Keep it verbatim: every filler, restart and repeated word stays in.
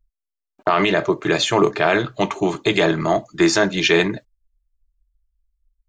Parmi la population locale, on trouve également des indigènes.